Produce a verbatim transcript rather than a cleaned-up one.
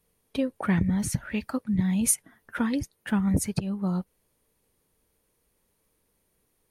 Two grammars recognize transtransitive verb.